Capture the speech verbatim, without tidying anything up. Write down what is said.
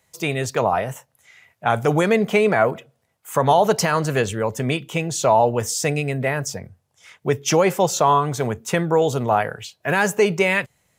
is Goliath. Uh, the women came out from all the towns of Israel to meet King Saul with singing and dancing, with joyful songs and with timbrels and lyres. And as they danced,